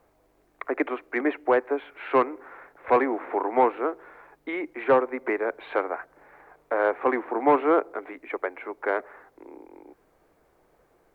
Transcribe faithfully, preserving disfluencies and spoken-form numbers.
Aquests els primers poetes són Feliu Formosa i Jordi Pere Cerdà. Eh, Feliu Formosa, en fi, jo penso que